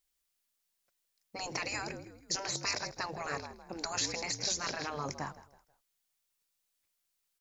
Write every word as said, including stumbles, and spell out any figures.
L'interior és un espai rectangular, amb dues finestres darrere l'altar.